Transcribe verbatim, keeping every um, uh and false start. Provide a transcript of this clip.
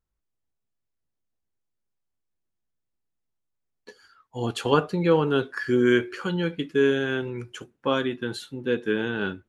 어 저 같은 경우는 그 편육이든 족발이든 순대든